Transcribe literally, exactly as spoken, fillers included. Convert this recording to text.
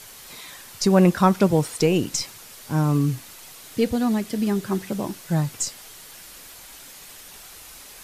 to an uncomfortable state. Um, People don't like to be uncomfortable. Correct.